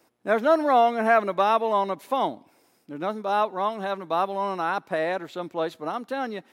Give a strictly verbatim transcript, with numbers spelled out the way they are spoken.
There's nothing wrong in having a Bible on a phone. There's nothing wrong in having a Bible on an iPad or someplace, but I'm telling you,